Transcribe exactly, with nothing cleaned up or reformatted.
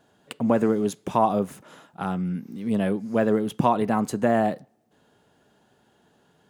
and whether it was part of, um, you know, whether it was partly down to their